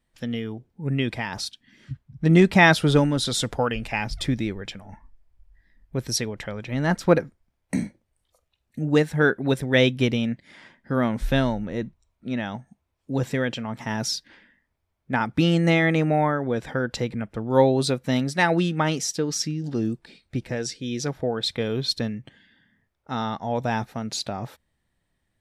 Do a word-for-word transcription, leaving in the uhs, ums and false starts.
the new new cast. The new cast was almost a supporting cast to the original with the sequel trilogy, and that's what it, with her with Rey getting her own film, it you know, with the original cast not being there anymore, with her taking up the roles of things. Now we might still see Luke because he's a Force ghost and uh, all that fun stuff.